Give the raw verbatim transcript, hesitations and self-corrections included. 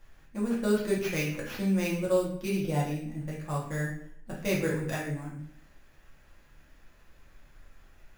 It was those good traits that soon made little Giddy Gaddy, as they called her, a favorite with everyone.